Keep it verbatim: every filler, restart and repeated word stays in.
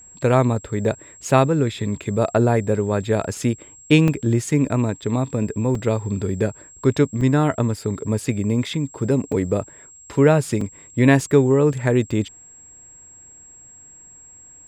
ꯇꯔꯥꯃꯥꯊꯣꯏꯗ ꯁꯥꯕ ꯂꯣꯏꯁꯤꯟꯈꯤꯕ ꯑꯂꯥꯏ ꯗꯔꯋꯥꯖꯥ ꯑꯁꯤ ꯏꯪ ꯂꯤꯁꯤꯡ ꯑꯃ ꯆꯃꯥꯄꯟ ꯃꯧꯗ꯭ꯔꯥ ꯍꯨꯝꯗꯣꯏꯗ ꯀꯨꯇꯨꯕ ꯃꯤꯅꯥꯔ ꯑꯃꯁꯨꯡ ꯃꯁꯤꯒꯤ ꯅꯤꯡꯁꯤꯡ ꯈꯨꯗꯝ ꯑꯣꯏꯕ ꯐꯨꯔꯥꯁꯤꯡ ꯌꯨꯅꯦꯁꯀꯣ ꯋꯔꯜꯗ ꯍꯦꯔꯤꯇꯦꯖ